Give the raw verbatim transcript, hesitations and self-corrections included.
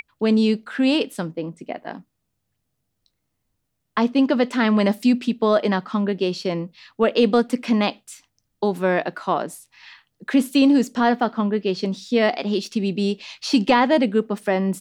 when you create something together. I think of a time when a few people in our congregation were able to connect over a cause. Christine, who's part of our congregation here at H T B B, she gathered a group of friends